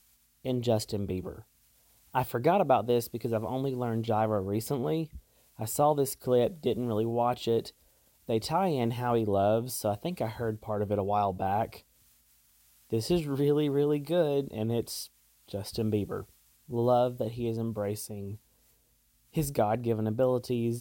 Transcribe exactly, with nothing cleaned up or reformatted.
and Justin Bieber. I forgot about this because I've only learned gyro recently. I saw this clip, didn't really watch it. They tie in How He Loves, so I think I heard part of it a while back. This is really, really good, and it's Justin Bieber. Love that he is embracing his God-given abilities